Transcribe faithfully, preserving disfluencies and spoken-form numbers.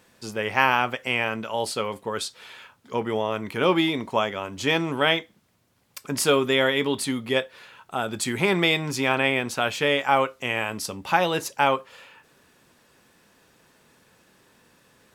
they have, and also, of course, Obi-Wan Kenobi and Qui-Gon Jinn, right? And so they are able to get uh, the two handmaidens, Yane and Sashay, out, and some pilots out.